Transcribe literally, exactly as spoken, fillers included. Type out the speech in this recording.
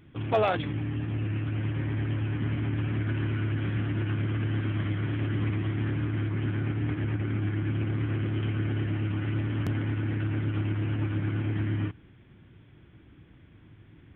Paládio.